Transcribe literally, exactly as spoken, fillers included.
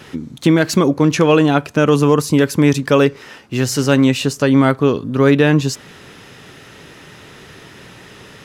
Tím, jak jsme ukončovali nějak ten rozhovor s ní, tak jsme jí říkali, že se za ní ještě stavíme jako druhý den, že